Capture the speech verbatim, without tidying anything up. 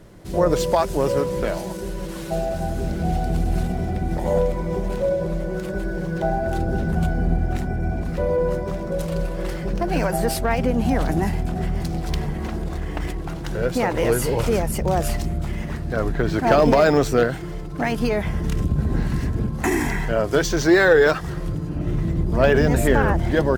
Where the spot was, it fell. I think it was just right in here, wasn't it? Yes, yeah, this. It was. Yes, it was. Yeah, because the right combine here. was there. Right here. Yeah, this is the area. Right in, in here, spot. give or